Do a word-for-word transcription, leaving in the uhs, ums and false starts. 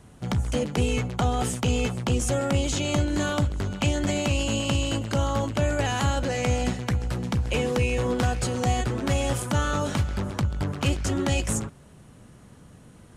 The beat of it is original and incomparable. It will not let me fall. It makes